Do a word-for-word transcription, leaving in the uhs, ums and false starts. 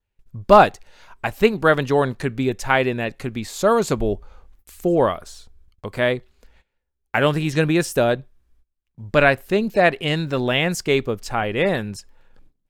But I think Brevin Jordan could be a tight end that could be serviceable for us, okay? I don't think he's going to be a stud, but I think that in the landscape of tight ends,